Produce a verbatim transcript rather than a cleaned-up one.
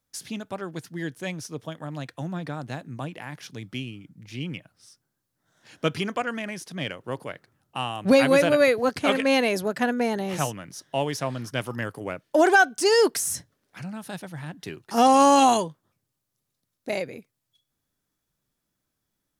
peanut butter with weird things to the point where I'm like, oh my God, that might actually be genius. But peanut butter, mayonnaise, tomato, real quick. Um, wait, wait, wait, a, wait. What kind okay. of mayonnaise? What kind of mayonnaise? Hellmann's. Always Hellmann's, never Miracle Whip. What about Duke's? I don't know if I've ever had Duke's. Oh, baby.